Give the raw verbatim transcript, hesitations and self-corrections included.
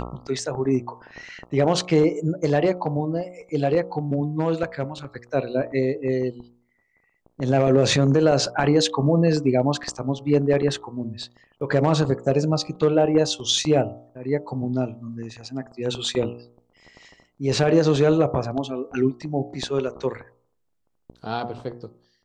punto de vista jurídico. Digamos que el área común, el área común no es la que vamos a afectar. El, el, en la evaluación de las áreas comunes, digamos que estamos bien de áreas comunes. Lo que vamos a afectar es más que todo el área social, el área comunal, donde se hacen actividades sociales. Y esa área social la pasamos al, al último piso de la torre. Ah, perfecto.